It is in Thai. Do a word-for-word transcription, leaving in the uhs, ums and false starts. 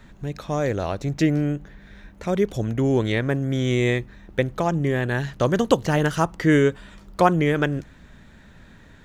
ไม่ค่อยเหรอจริงๆเท่าที่ผมดูอย่างเงี้ยมันมีเป็นก้อนเนื้อนะแต่ไม่ต้องตกใจนะครับคือก้อนเนื้อมัน